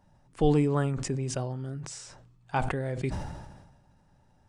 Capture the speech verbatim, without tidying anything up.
fully linked to these elements after I've